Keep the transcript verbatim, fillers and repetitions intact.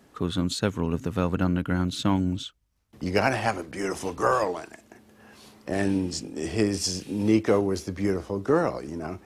Of course, on several of the Velvet Underground songs. You gotta have a beautiful girl in it. And his Nico was the beautiful girl, you know.